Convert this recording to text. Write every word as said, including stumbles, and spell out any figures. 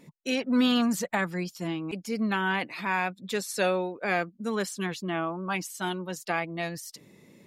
It means everything. I did not have, just so uh, the listeners know, my son was diagnosed